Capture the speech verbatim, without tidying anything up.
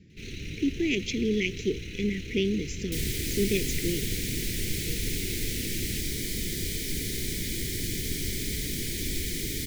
People actually like it and are playing the song, so that's great.